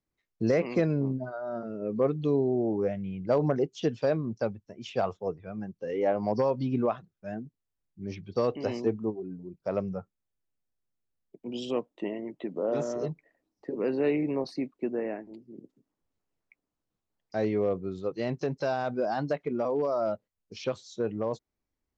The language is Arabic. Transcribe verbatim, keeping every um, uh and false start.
م- لكن م- آه، برضو يعني لو ما لقيتش الفهم انت بتناقيش فيه على الفاضي، فاهم انت يعني الموضوع بيجي لوحده، فاهم؟ مش بتقعد م. تحسب له وال- والكلام ده. بالظبط، يعني بس بتبقى انت، بتبقى زي نصيب كده يعني. ايوه بالظبط، يعني انت انت عندك اللي هو الشخص اللي هو